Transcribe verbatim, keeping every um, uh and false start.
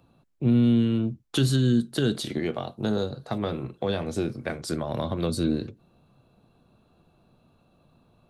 嗯，就是这几个月吧，那个他们我养的是两只猫，然后他们都是